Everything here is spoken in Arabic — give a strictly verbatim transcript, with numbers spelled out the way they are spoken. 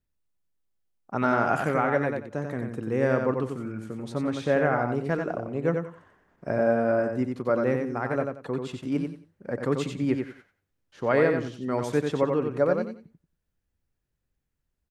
انا اخر عجله جبتها كانت اللي هي برضو في ال- في مسمى الشارع نيكل او نيجر. آه دي بتبقى اللي هي العجله بكاوتش تقيل، آه، كاوتش كبير شويه، مش ما وصلتش برضو للجبلي.